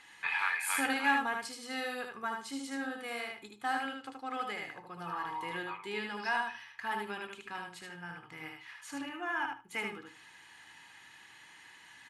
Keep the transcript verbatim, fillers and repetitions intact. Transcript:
それが街中、街中で至るところで行われてるっていうのがカーニバル期間中なので、それは全部